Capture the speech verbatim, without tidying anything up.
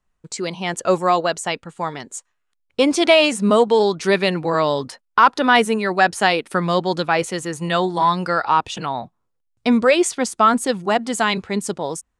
to enhance overall website performance. In today's mobile-driven world, optimizing your website for mobile devices is no longer optional. Embrace responsive web design principles